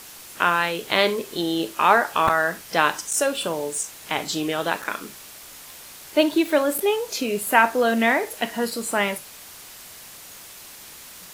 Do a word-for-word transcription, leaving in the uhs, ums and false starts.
I N E R R dot socials at gmail dot com. Thank you for listening to Sapelo Nerds, a Coastal Science